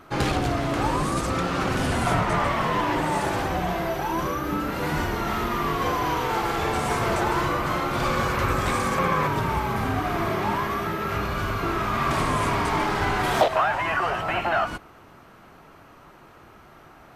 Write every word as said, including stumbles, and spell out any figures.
My vehicle is beaten up.